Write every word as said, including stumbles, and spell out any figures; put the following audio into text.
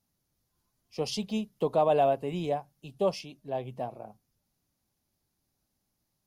Yoshiki tocaba la batería y Toshi la guitarra.